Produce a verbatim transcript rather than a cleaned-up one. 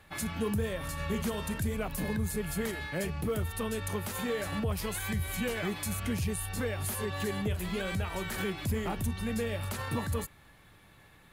Toutes nos mères ayant été là pour nous élever, elles peuvent en être fières, moi j'en suis fier. Et tout ce que j'espère c'est qu'elle n'ait rien à regretter. À toutes les mères portant